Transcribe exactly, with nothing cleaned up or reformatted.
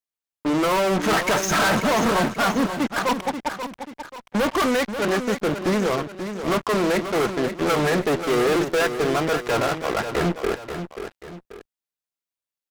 y no un fracasado romántico. No conecto en este sentido, no conecto definitivamente que él sea quien manda el carajo a la gente.